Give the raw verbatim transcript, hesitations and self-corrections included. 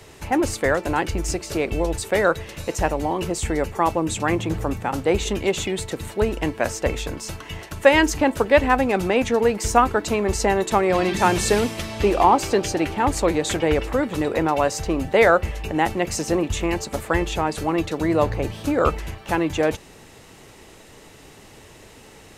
Hemisphere, the nineteen sixty-eight World's Fair, it's had a long history of problems ranging from foundation issues to flea infestations. Fans can forget having a Major League Soccer team in San Antonio anytime soon. The Austin City Council yesterday approved a new M L S team there, and that nixes any chance of a franchise wanting to relocate here. County Judge